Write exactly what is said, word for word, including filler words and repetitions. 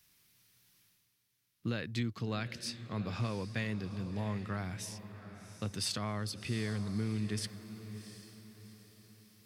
Let dew collect on the hoe abandoned in long grass. Let the stars appear and the moon disc.